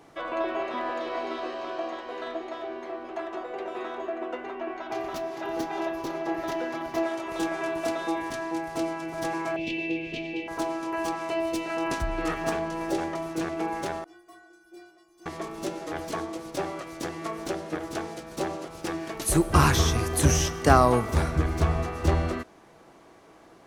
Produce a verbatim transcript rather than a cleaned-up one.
Zu Asche, zu Staub.